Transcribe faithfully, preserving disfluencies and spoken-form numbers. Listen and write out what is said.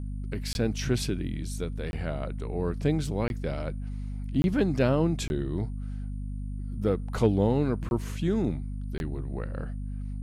eccentricities that they had, or things like that, even down to the cologne or perfume they would wear.